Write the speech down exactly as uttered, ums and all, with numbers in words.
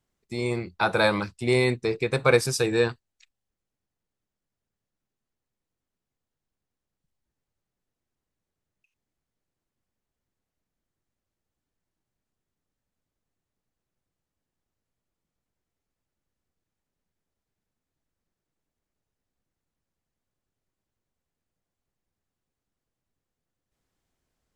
marketing, atraer más clientes. ¿Qué te parece esa idea?